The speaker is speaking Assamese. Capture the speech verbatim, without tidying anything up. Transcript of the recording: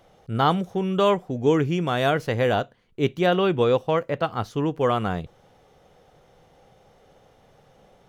নাম সুন্দৰ সুগঢ়ী মায়াৰ চেহেৰাত এতিয়ালৈ বয়সৰ এটা আঁচোৰো পৰা নাই